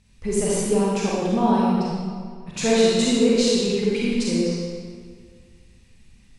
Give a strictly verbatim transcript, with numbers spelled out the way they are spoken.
possess the untroubled mind, a treasure too rich to be computed.